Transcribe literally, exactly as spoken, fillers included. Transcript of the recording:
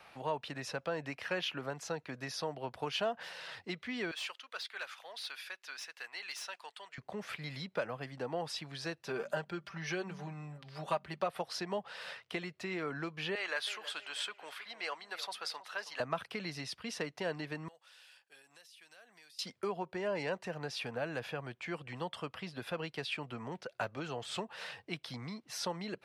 au pied des sapins et des crèches le vingt-cinq décembre prochain. Et puis euh, surtout parce que la France fête cette année les cinquante ans du Conflilip. Alors évidemment, si vous êtes un peu plus jeune, vous ne vous rappelez pas forcément quel était l'objet et la source de ce conflit, mais en mille neuf cent soixante-treize, il a marqué les esprits. Ça a été un événement national, mais aussi européen et international, la fermeture d'une entreprise de fabrication de montres à Besançon et qui mit cent mille